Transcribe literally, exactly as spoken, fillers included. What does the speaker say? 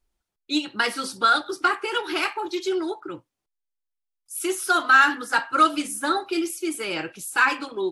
E, mas os bancos bateram recorde de lucro. Se somarmos a provisão que eles fizeram, que sai do lucro,